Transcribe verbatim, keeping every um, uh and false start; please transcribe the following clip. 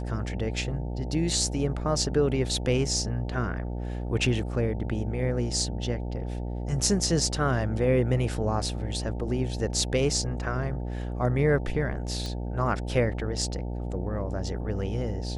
contradiction, deduce the impossibility of space and time, which he declared to be merely subjective. And since his time, very many philosophers have believed that space and time are mere appearance, not characteristic of the world as it really is.